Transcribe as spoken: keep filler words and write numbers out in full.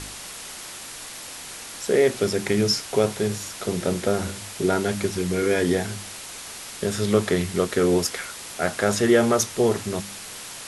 Sí, pues aquellos cuates con tanta lana que se mueve allá, eso es lo que, lo que busca. Acá sería más por, no